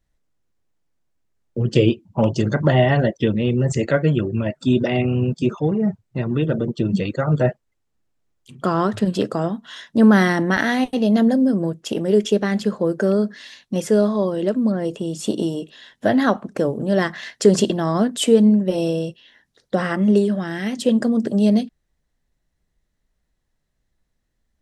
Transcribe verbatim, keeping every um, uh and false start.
Ủa chị, hồi trường cấp ba á, là trường em nó sẽ có cái vụ mà chia ban, chia khối á. Em không biết là bên trường chị có không ta? Có, trường chị có. Nhưng mà mãi đến năm lớp mười một chị mới được chia ban chia khối cơ. Ngày xưa hồi lớp mười thì chị vẫn học kiểu như là trường chị nó chuyên về toán, lý hóa, chuyên các môn tự nhiên ấy.